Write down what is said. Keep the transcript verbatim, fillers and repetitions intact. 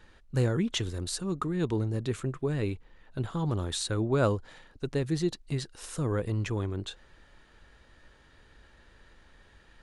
They are each of them so agreeable in their different way, and harmonize so well, that their visit is thorough enjoyment.